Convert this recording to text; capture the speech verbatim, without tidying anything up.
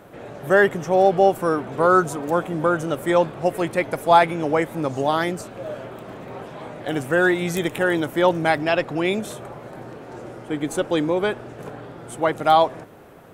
Very controllable for birds, working birds in the field. Hopefully take the flagging away from the blinds. And it's very easy to carry in the field. Magnetic wings. So you can simply move it, swipe it out,